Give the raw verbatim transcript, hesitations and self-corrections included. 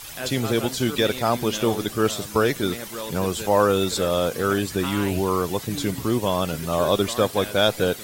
the team was able to get accomplished over the Christmas break, is, you know, as far as uh, areas that you were looking to improve on and uh, other stuff like that that